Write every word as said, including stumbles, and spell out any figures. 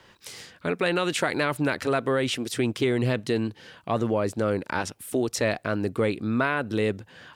I'm going to play another track now from that collaboration between Kieran Hebden, otherwise known as Forte, and the great Madlib.